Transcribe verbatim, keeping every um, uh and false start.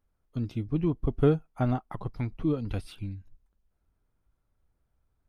Und die Voodoo-Puppe einer Akupunktur unterziehen.